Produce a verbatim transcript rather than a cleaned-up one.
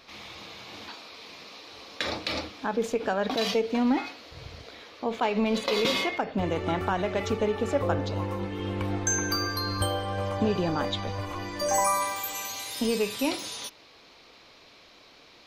अब इसे कवर कर देती हूँ मैं और फाइव मिनट्स के लिए इसे पकने देते हैं। पालक अच्छी तरीके से पक जाए मीडियम आंच पे। ये देखिए